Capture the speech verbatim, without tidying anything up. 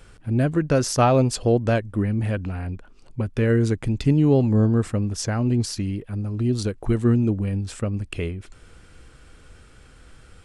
And never does silence hold that grim headland, but there is a continual murmur from the sounding sea and the leaves that quiver in the winds from the cave.